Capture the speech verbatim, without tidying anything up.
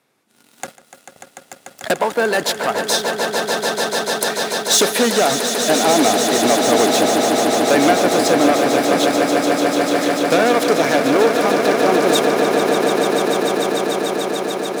About alleged crimes. Sophia and Anna is not Norwegian. They met at a seminar in the Thereafter they had no contact on the